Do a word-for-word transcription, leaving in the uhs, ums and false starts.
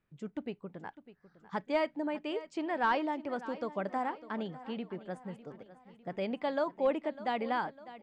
జుట్టు పీక్కుంటున్నారు. హత్యాయత్నమైతే చిన్న రాయి లాంటి వస్తువుతో కొడతారా అని టీడీపీ ప్రశ్నిస్తుంది. గత ఎన్నికల్లో కోడికత్తి దాడిలా